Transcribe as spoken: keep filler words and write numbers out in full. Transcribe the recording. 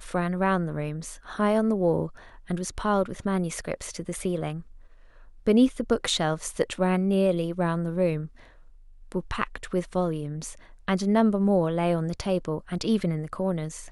ran round the rooms, high on the wall, and was piled with manuscripts to the ceiling. Beneath the bookshelves that ran nearly round the room were packed with volumes, and a number more lay on the table and even in the corners.